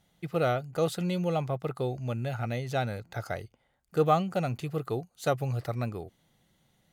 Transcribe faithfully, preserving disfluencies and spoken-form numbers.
फोरा गावसोरनि मुलाम्फाफोरखौ मोननो हानाय जानो थाखाय गोबां गोनांथिफोरखौ जाफुंहोथारनांगौ।